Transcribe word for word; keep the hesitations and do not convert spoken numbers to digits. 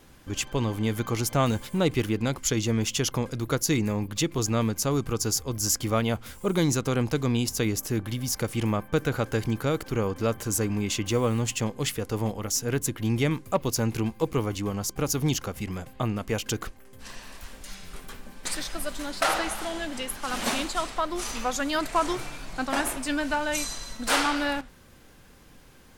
być ponownie wykorzystany. Najpierw jednak przejdziemy ścieżką edukacyjną, gdzie poznamy cały proces odzyskiwania. Organizatorem tego miejsca jest gliwicka firma P T H Technika, która od lat zajmuje się działalnością oświatową oraz recyklingiem, a po centrum oprowadziła nas pracowniczka firmy, Anna Piaszczyk. Ścieżka zaczyna się z tej strony, gdzie jest hala przyjęcia odpadów i ważenia odpadów, natomiast idziemy dalej, gdzie mamy